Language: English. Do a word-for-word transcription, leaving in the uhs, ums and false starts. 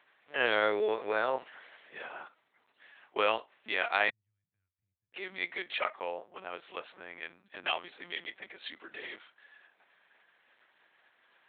Uh, well, yeah. Well, yeah, I gave me a good chuckle when I was listening, and, and obviously made me think of Super Dave.